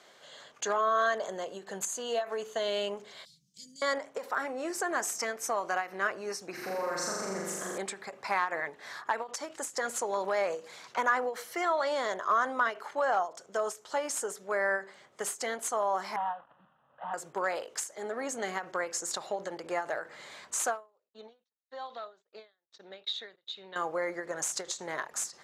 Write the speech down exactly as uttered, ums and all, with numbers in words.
drawn and that you can see everything. And then if I'm using a stencil that I've not used before, or something that's an intricate pattern, I will take the stencil away and I will fill in on my quilt those places where the stencil has, has breaks. And the reason they have breaks is to hold them together. So you need to fill those in to make sure that you know where you're going to stitch next.